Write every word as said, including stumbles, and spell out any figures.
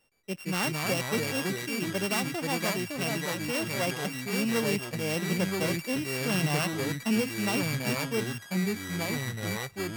It's not thick, it's crispy, but it also has other candy features like a steam release lid with a built-in strainer, and this nice liquid, and this nice liquid